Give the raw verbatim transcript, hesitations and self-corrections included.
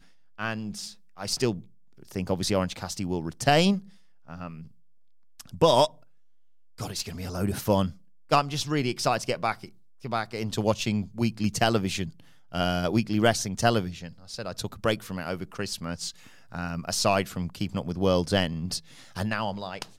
And I still think, obviously, Orange Cassidy will retain. Um, but, God, it's going to be a load of fun. I'm just really excited to get back, get back into watching weekly television, uh, weekly wrestling television. I said I took a break from it over Christmas, um, aside from keeping up with World's End. And now I'm like,